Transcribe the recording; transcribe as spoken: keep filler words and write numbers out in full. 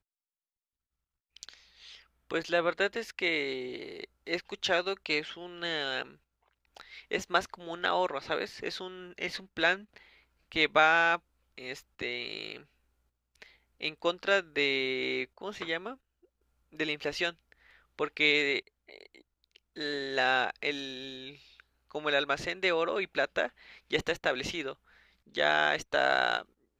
Pues la verdad es que he escuchado que es una, es más como un ahorro, ¿sabes? Es un, es un plan que va, este, en contra de, ¿cómo se llama? De la inflación, porque la, el, como el almacén de oro y plata ya está establecido, ya está,